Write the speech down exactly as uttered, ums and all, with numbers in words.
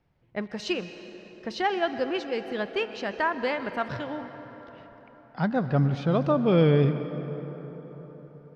הם קשים. קשה להיות גמיש ויצירתי כשאתה במצב חירום. אגב, גם לשאול אותו ב...